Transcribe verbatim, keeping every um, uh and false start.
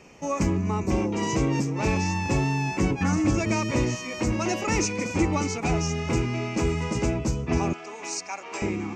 Mamma sul vest, non si capisce, ma le fresche qui quando si veste. Porto scarpino,